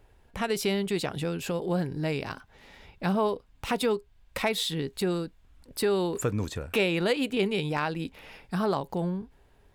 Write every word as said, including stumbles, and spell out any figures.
他的先生就讲，就是说我很累啊，然后他就开始就就愤怒起来，给了一点点压力，然后老公